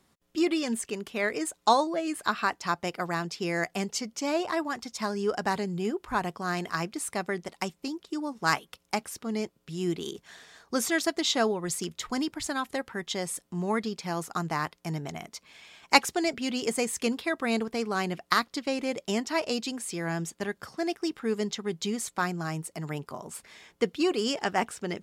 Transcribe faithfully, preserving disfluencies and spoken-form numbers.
Beauty and skincare is always a hot topic around here, and today I want to tell you about a new product line I've discovered that I think you will like, Exponent Beauty. Listeners of the show will receive twenty percent off their purchase. More details on that in a minute. Exponent Beauty is a skincare brand with a line of activated anti-aging serums that are clinically proven to reduce fine lines and wrinkles. The beauty of Exponent